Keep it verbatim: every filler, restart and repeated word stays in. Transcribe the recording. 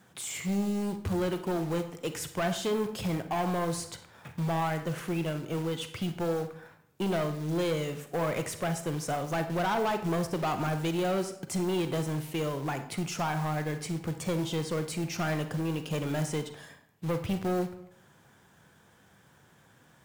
too political with expression can almost mar the freedom in which people, you know, live or express themselves. Like, what I like most about my videos, to me, it doesn't feel like too try hard or too pretentious or too trying to communicate a message, where people